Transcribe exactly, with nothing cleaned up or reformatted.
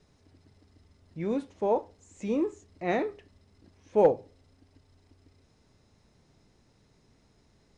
used for since and for.